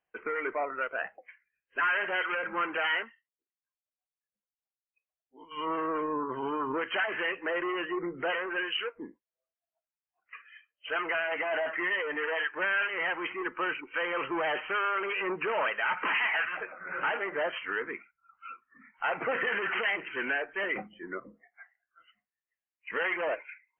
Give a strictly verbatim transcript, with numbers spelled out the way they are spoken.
thoroughly follows our path. Now, ain't that read one time? Which I think maybe is even better than it's written. Some guy got up here and he read it, rarely have we seen a person fail who has thoroughly enjoyed our path. I think that's terrific. I put in a trench in that page, you know. It's very good.